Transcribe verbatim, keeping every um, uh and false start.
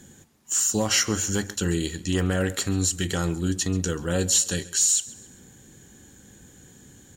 Flush with victory, the Americans began looting the Red Sticks.